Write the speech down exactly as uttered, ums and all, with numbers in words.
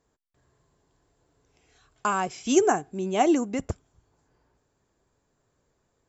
а афина меня любит